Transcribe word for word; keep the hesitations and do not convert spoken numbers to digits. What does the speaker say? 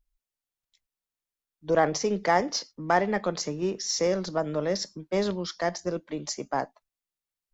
Durant cinc anys varen aconseguir ser els bandolers més buscats del Principat.